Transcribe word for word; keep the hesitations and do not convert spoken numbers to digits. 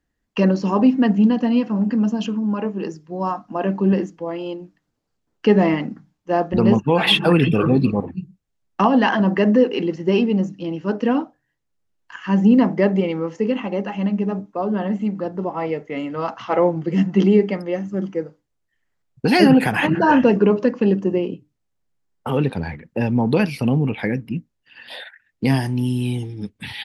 كانوا صحابي في مدينة تانية، فممكن مثلا اشوفهم مرة في الاسبوع، مرة كل اسبوعين كده يعني. ده ده بالنسبة الموضوع وحش قوي للدرجه دي برضه؟ اه لا انا بجد الابتدائي بالنسبة يعني فترة حزينة بجد، يعني بفتكر حاجات احيانا كده بقعد مع نفسي بجد بعيط، يعني اللي هو حرام بجد ليه كان بيحصل كده. بس عايز اقول لك على انت حاجه. عن تجربتك في الابتدائي؟ اقول لك على حاجه، آه، موضوع التنمر والحاجات دي، يعني